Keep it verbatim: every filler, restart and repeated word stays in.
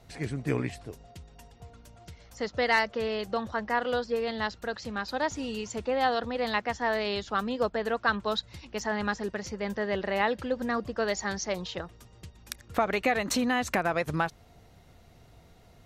Es que es un tío listo. Se espera que don Juan Carlos llegue en las próximas horas y se quede a dormir en la casa de su amigo Pedro Campos, que es además el presidente del Real Club Náutico de Sanxenxo. Fabricar en China es cada vez más